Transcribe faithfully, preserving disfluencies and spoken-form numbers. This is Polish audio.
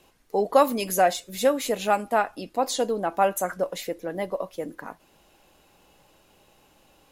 "Pułkownik zaś wziął sierżanta i podszedł na palcach do oświetlonego okienka."